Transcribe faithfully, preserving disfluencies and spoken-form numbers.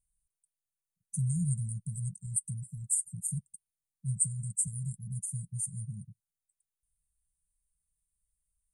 Die Neuregelung beruht auf dem Hartz-Prinzip und soll die Zahl der Arbeitsverhältnisse erhöhen.